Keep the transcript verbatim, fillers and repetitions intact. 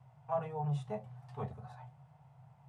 あるようにして解いてください。